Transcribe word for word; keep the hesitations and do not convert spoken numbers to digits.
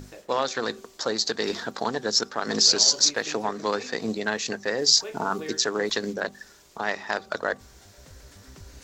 Well, I was really pleased to be appointed as the Prime Minister's Special Envoy for Indian Ocean Affairs. Um, it's a region that I have a great